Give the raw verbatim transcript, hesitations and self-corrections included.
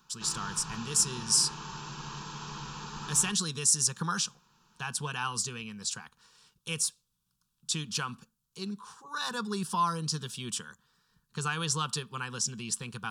actually starts, and this is essentially this is a commercial. That's what Al's doing in this track. It's to jump incredibly far into the future, because I always love to, when I listen to these, think about